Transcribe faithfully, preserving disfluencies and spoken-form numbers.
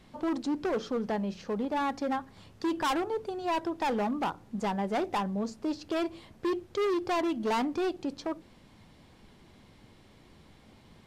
কাপড় জুতো সুলতানের শরীরে আঁটে না। কি কারণে তিনি এতটা লম্বা? জানা যায় তার মস্তিষ্কের পিটুইটারি গ্ল্যান্ডে একটি ছোট